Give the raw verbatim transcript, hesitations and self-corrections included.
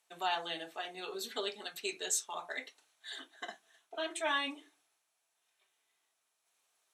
the violin if I knew it was really going to be this hard. But I'm trying.